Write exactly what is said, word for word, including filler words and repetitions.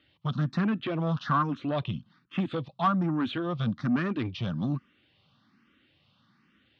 with Lieutenant General Charles Luckey, Chief of Army Reserve and Commanding General